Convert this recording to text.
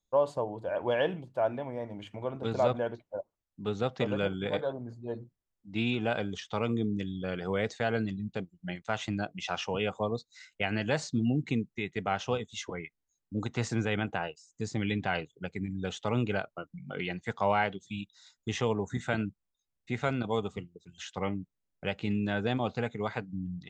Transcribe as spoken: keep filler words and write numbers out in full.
دراسه وتع... وعلم تتعلمه، يعني مش مجرد انت بتلعب لعبه. بالظبط. بالظبط فده ال- كانت ال- مفاجاه بالنسبه لي. دي لا، الشطرنج من ال- الهوايات فعلا اللي انت ما ينفعش انها مش عشوائيه خالص. يعني الرسم ممكن ت- تبقى عشوائي فيه شويه، ممكن ترسم زي ما انت عايز، ترسم اللي انت عايزه، لكن الشطرنج لا، ما- يعني في قواعد وفي في شغل وفي فن، في فن برضه في ال- في الشطرنج. لكن زي ما قلت لك، الواحد